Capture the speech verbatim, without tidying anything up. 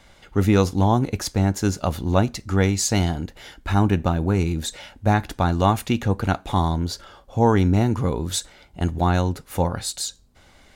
reveals long expanses of light gray sand pounded by waves, backed by lofty coconut palms, hoary mangroves, and wild forests.